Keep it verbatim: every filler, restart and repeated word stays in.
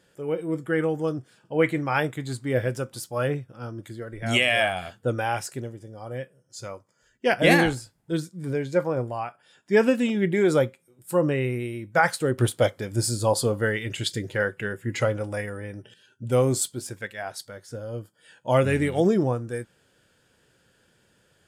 The way with Great Old One, Awakened Mind could just be a heads-up display um, because you already have yeah. the, the mask and everything on it. So yeah, I yeah. mean, there's there's there's definitely a lot. The other thing you could do is like from a backstory perspective, this is also a very interesting character if you're trying to layer in those specific aspects of are they mm-hmm. the only one that